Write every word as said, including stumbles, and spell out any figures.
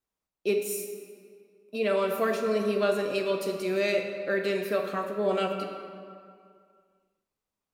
It's you know, unfortunately, he wasn't able to do it or didn't feel comfortable enough to